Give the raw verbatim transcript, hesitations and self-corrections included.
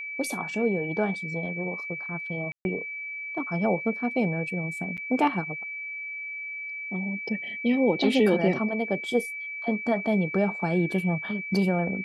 我小时候有一段时间，如果喝咖啡会有，但好像我喝咖啡也没有这种反应，应该还好吧。哦，对，因为我就但是可能是有点他们那个制，但但但你不要怀疑这种这种